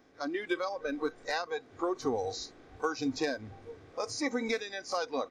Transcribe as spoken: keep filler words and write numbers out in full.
a new development with Avid Pro Tools version ten. Let's see if we can get an inside look.